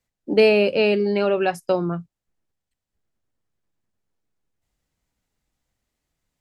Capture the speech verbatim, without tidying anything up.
del neuroblastoma.